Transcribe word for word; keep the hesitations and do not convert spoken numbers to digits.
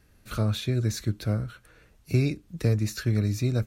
franchir des sculpteurs et d'industrialiser la